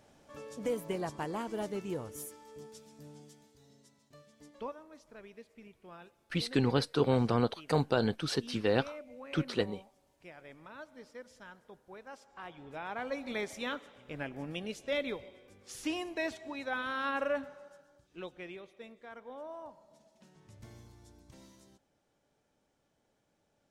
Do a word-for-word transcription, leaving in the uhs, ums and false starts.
Desde la palabra de Dios. Puisque nous resterons dans notre campagne tout cet hiver, toute l'année.